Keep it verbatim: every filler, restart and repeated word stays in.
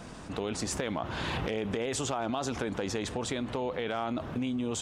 todo el sistema. Eh, de esos, además, el treinta y seis por ciento eran niños